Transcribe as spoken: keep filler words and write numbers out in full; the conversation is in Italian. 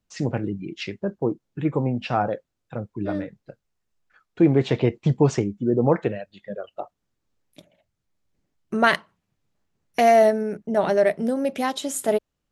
massimo per le dieci, per poi ricominciare tranquillamente. Tu invece che tipo sei? Ti vedo molto energica in realtà. Ma ehm, no, allora non mi piace stare